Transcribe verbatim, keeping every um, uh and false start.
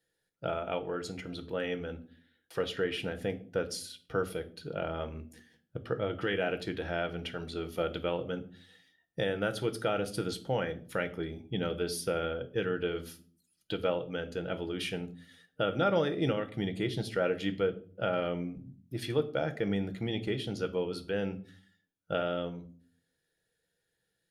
uh, outwards in terms of blame and frustration. I think that's perfect. Um, a, a great attitude to have in terms of uh, development. And that's what's got us to this point, frankly, you know, this uh, iterative development and evolution of not only, you know, our communication strategy, but um, if you look back, I mean, the communications have always been, um,